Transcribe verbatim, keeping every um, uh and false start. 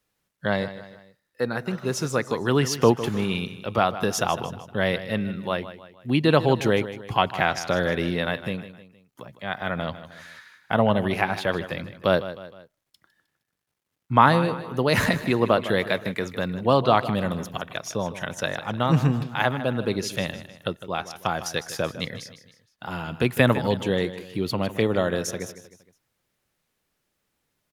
Right. And I think this is, like, what really spoke to me about this album, right? And, like, we did a whole Drake podcast already, and I think, like, I I don't know. I don't wanna rehash everything, but my the way I feel about Drake, I think, has been well documented on this podcast, that's all I'm trying to say. I'm not I haven't been the biggest fan of the last five, six, seven years. Uh, big fan of old Drake. He was one of my favorite artists, I guess